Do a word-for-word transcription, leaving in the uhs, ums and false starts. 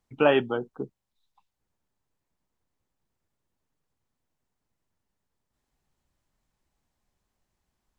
Playback.